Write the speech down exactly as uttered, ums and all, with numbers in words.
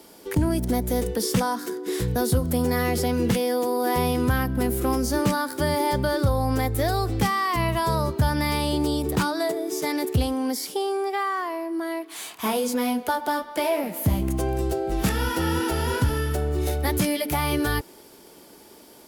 Knoeit met het beslag, dan zoekt hij naar zijn bril. Hij maakt met frons een lach, we hebben lol met elkaar. Al kan hij niet alles en het klinkt misschien raar, maar hij is mijn papa perfect. Natuurlijk, hij maakt